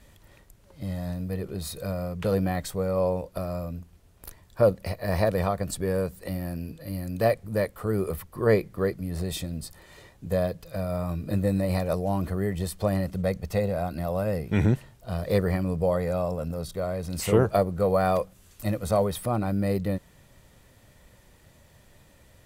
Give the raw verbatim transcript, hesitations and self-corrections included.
and but it was uh, Billy Maxwell, um, Hadley Hawkinsmith, and and that that crew of great great musicians. That um, and then they had a long career just playing at the Baked Potato out in L A Mm-hmm. uh, Abraham Laboriel and those guys, and so sure. I would go out, and it was always fun. I made.